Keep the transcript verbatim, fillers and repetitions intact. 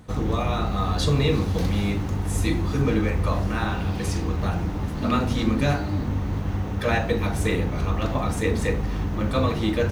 คือว่าช่วงนี้ผมมีสิวขึ้นบริเวณกรอบหน้านะครับเป็นสิวอุดตันแล้วบางทีมันก็กลายเป็นอักเสบครับแล้วพออักเสบเสร็จมันก็บางทีก็